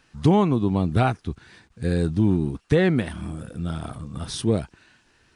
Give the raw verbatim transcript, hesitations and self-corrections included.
dono do mandato eh, do Temer na, na sua